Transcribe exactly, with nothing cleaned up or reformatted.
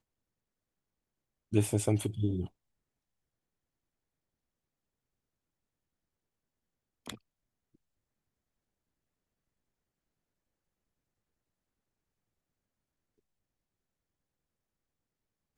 Mais ça, ça me fait plaisir.